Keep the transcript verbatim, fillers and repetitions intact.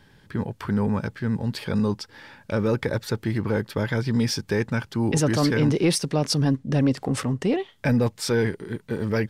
Heb je hem opgenomen? Heb je hem ontgrendeld? Uh, welke apps heb je gebruikt? Waar gaat je meeste tijd naartoe? Is dat dan scherm? In de eerste plaats om hen daarmee te confronteren? En dat uh, uh, werkt